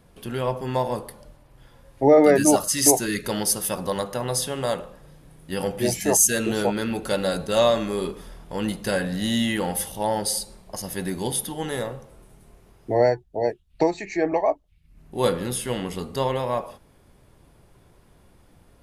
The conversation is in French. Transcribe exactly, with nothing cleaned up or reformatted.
Tout le rap au Maroc. Ouais, Il y a ouais, des lourd, artistes, lourd, ils commencent à faire dans l'international. Ils bien remplissent des sûr, scènes bien euh, sûr. même au Canada, me- en Italie, en France. Ah, ça fait des grosses tournées, hein. Ouais, ouais. Toi aussi, tu aimes le rap? Ouais, bien sûr, moi j'adore le rap.